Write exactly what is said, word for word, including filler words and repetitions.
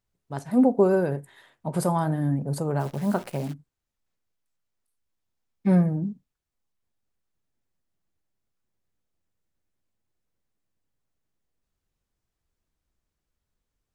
맞아. 행복을 어, 구성하는 요소라고 생각해. 음,